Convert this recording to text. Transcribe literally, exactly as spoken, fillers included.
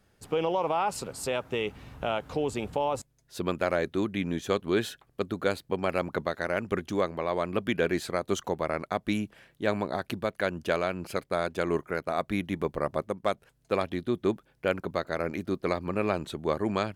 There's been a lot of arsonists out there uh, causing fires. Sementara itu di New South Wales, petugas pemadam kebakaran berjuang melawan lebih dari seratus kobaran api yang mengakibatkan jalan serta jalur kereta api di beberapa tempat telah ditutup dan kebakaran itu telah menelan sebuah rumah